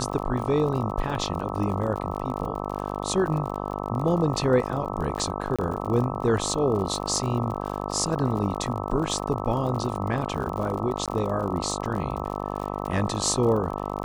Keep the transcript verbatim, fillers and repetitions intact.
the prevailing passion of the American people, certain momentary outbreaks occur when their souls seem suddenly to burst the bonds of matter by which they are restrained, and to soar